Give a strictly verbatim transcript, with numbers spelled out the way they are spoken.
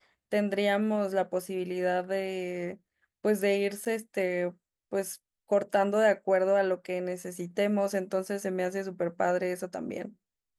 tendríamos la posibilidad de, pues, de irse, este, pues, cortando de acuerdo a lo que necesitemos, entonces se me hace súper padre eso también.